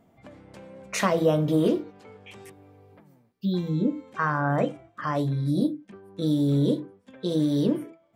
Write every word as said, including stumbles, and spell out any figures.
Triangle. T I I A, aim.